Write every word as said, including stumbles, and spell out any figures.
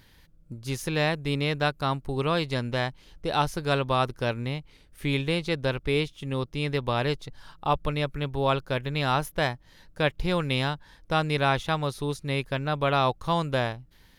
जिसलै दिनै दा कम्म पूरा होई जंदा ऐ ते अस गल्ल-बात करने, फील्डें च दरपेश चुनौतियें दे बारे च अपने-अपने बुआल कड्ढने आस्तै कट्ठे होन्ने आं तां निराशा मसूस नेईं करना बड़ा औखा होंदा ऐ।